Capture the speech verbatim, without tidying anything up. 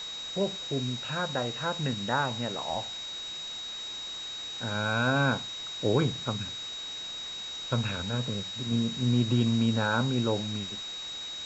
ควบคุมธาตุใดธาตุหนึ่งได้เนี่ยเหรออ่าโอ้ยคำถามคำถามน่าจะมีมีดินมีน้ำมีลมมี